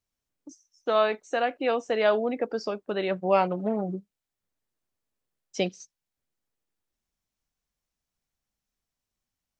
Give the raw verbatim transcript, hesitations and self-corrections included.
Só que será que eu seria a única pessoa que poderia voar no mundo? Tinha que...